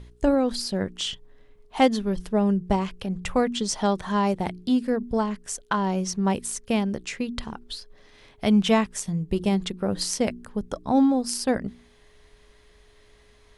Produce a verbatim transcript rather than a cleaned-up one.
thorough search. Heads were thrown back and torches held high that eager Black's eyes might scan the treetops, and Jackson began to grow sick with the almost certain